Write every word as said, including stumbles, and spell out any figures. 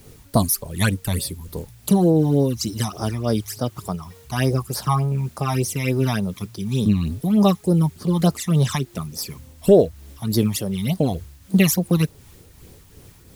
たんですか？やりたい仕事。当時、いや、あれはいつだったかな。大学さんかい生ぐらいの時に、うん、音楽のプロダクションに入ったんですよ。ほう。事務所にね。ほう。で、そこで